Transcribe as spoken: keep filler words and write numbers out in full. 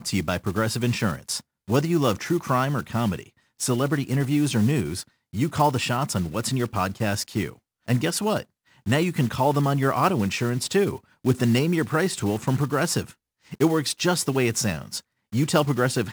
To you by Progressive Insurance. Whether you love true crime or comedy, celebrity interviews or news, you call the shots on what's in your podcast queue. And guess what? Now you can call them on your auto insurance too with the Name Your Price tool from Progressive. It works just the way it sounds. You tell Progressive